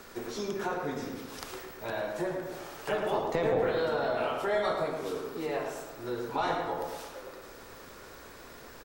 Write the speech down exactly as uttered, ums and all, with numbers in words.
Kinkakuji. Uh, temp temple. Temple. Temple. Uh, prayer temple. Yes. The mindful.